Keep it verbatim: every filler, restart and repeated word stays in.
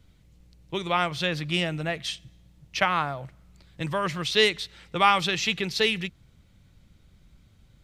Look, the Bible says again, the next child. In verse number six, the Bible says she conceived